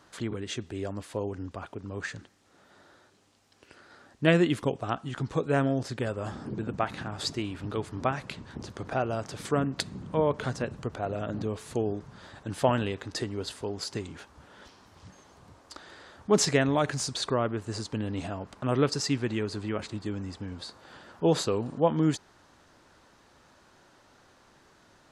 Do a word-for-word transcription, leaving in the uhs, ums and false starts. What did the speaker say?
where it should be on the forward and backward motion. Now that you've got that, you can put them all together with the back half Steve and go from back to propeller to front, or cut out the propeller and do a full, and finally a continuous full Steve. Once again, like and subscribe if this has been any help, and I'd love to see videos of you actually doing these moves. Also, what moves